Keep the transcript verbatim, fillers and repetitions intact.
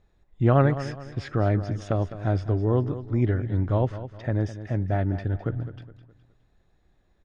Yonex describes itself as the world leader in golf, tennis, and badminton equipment.